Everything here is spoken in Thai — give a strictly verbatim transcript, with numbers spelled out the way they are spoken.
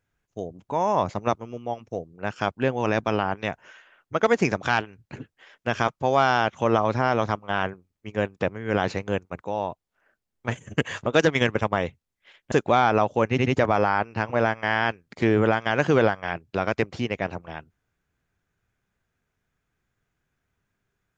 ผมก็สำหรับในมุมมองผมนะครับเรื่อง work life balance เนี่ยมันก็เป็นสิ่งสำคัญนะครับเพราะว่าคนเราถ้าเราทำงานมีเงินแต่ไม่มีเวลาใช้เงินมันก็ไม่มันก็จะมีเงินไปทำไมรู้สึกว่าเราควรที่ที่จะบาลานซ์ทั้งเวลางานคือเวลางานก็คือเวลางานเราก็เต็มที่ในการทำงาน